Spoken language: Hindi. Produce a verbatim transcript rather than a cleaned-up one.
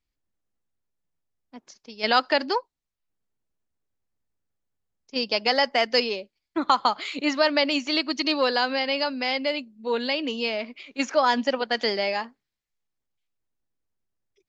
अच्छा ठीक है, लॉक कर दूं? ठीक है, गलत है तो ये। इस बार मैंने इसीलिए कुछ नहीं बोला, मैंने कहा मैंने बोलना ही नहीं है, इसको आंसर पता चल जाएगा।